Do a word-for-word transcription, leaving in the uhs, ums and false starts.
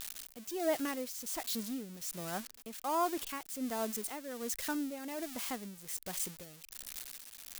A deal that matters to such as you, Miss Laura, if all the cats and dogs as ever was come down out of the heavens this blessed day.